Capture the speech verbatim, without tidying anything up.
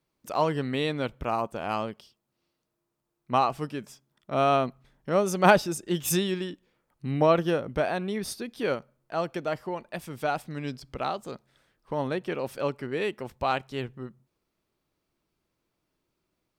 het algemener praten, eigenlijk. Maar fuck it. Uh, jongens en meisjes, ik zie jullie morgen bij een nieuw stukje. Elke dag gewoon even vijf minuten praten. Gewoon lekker, of elke week, of een paar keer per